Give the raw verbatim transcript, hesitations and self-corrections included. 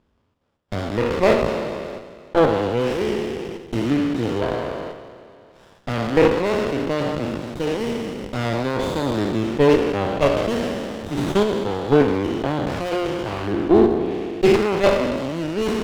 Un bloc ordonné et multilaire. Un bloc étant une série à un ensemble d'effets en papier qui sont reliés entre elles par le haut et qu'on va utiliser